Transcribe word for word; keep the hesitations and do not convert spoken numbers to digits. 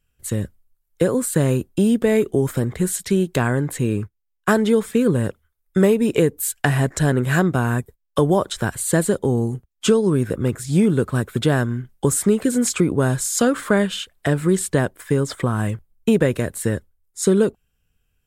it'll say eBay Authenticity Guarantee. And you'll feel it. Maybe it's a head-turning handbag, a watch that says it all, jewelry that makes you look like the gem, or sneakers and streetwear so fresh every step feels fly. eBay gets it. So look